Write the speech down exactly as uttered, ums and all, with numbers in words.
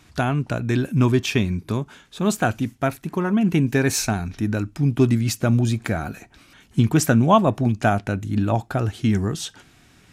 ottanta del Novecento sono stati particolarmente interessanti dal punto di vista musicale. In questa nuova puntata di Local Heroes